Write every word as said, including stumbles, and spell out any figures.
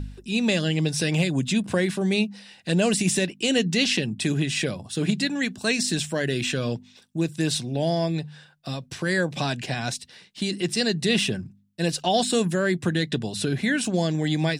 emailing him and saying, hey, would you pray for me? And notice he said, in addition to his show. So he didn't replace his Friday show with this long uh, prayer podcast. He, it's in addition, and it's also very predictable. So here's one where you might